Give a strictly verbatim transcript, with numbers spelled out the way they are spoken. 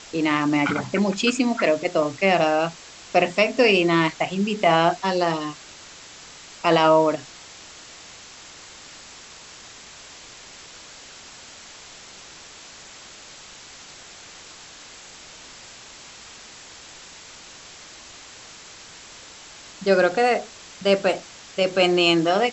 Y nada, me ayudaste muchísimo, creo que todo quedará perfecto y nada, estás invitada a la, a la obra. Yo creo que depe- dependiendo de